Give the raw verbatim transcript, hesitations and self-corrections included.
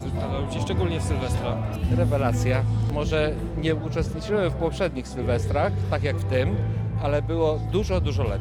ludzi, szczególnie w Sylwestra. Rewelacja. Może nie uczestniczyłem w poprzednich Sylwestrach, tak jak w tym, ale było dużo, dużo lepiej.